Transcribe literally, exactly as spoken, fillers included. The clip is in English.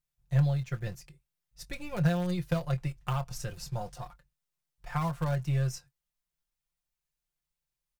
Emily Travinsky. Speaking with Emily felt like the opposite of small talk. Powerful ideas